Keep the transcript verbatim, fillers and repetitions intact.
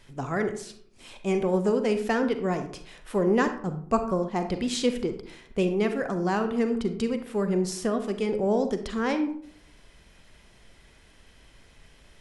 the harness. And although they found it right, for not a buckle had to be shifted, they never allowed him to do it for himself again all the time,